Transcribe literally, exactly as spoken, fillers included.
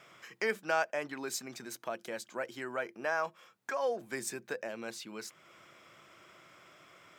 If not, and you're listening to this podcast right here, right now, go visit the M S U S